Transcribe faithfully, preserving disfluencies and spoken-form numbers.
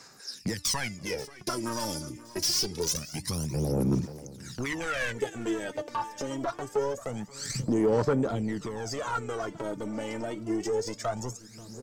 Yeah, train, yeah, don't rely on them. It's as simple as that. You can't rely on them. We were um, getting the uh, the PATH train back and forth from New York and, and New Jersey, and the like the, the main like New Jersey Transit.